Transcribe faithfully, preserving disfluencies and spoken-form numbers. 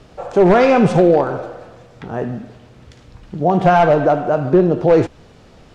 It's a ram's horn. I, one time I've, I've been to a place